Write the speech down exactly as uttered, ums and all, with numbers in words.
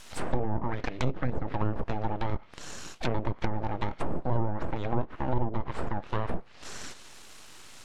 to like increase the velocity a little bit, to make it go a little bit slower, so you look for a little bit of surface.